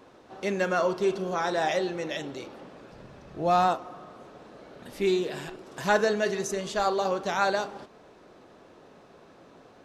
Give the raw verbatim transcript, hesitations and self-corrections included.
إنما أوتيته على علم عندي. وفي هذا المجلس إن شاء الله تعالى